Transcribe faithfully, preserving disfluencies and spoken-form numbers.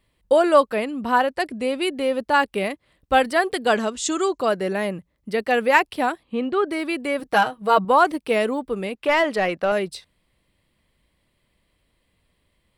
ओ लोकनि भारतक देवी देवताकेँ प्रजन्त गढ़ब शुरू कऽ देलनि जकर व्याख्या हिन्दू देवी देवता वा बोद्ध केँ रूपमे कयल जाइत अछि।